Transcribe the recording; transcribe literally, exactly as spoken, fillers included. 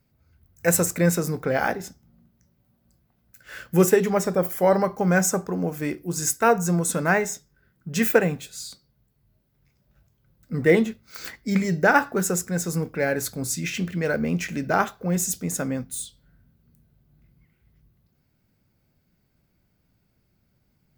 essas crenças nucleares, você, de uma certa forma, começa a promover os estados emocionais diferentes. Entende? E lidar com essas crenças nucleares consiste em, primeiramente, lidar com esses pensamentos.